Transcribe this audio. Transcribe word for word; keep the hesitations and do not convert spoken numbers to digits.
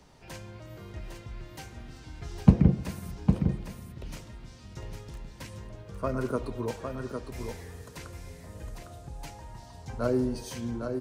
ファイナルカットプロ、ファイナルカットプロ。来週、来